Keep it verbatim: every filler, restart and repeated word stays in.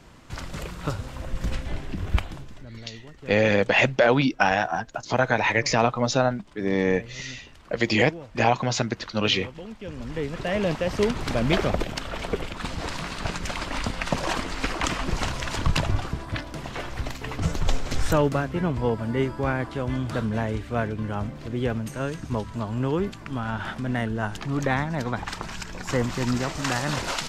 أه بحب قوي اتفرج على حاجات ليها علاقه مثلا ب- فيديوهات ليها علاقه مثلا بالتكنولوجيا. Bốn chân mình đi nó té lên té xuống, bạn biết rồi. Sau ba tiếng đồng hồ mình đi qua trong đầm lầy và rừng rậm thì bây giờ mình tới một ngọn núi mà bên này là núi đá này các bạn. Xem trên dốc đá này.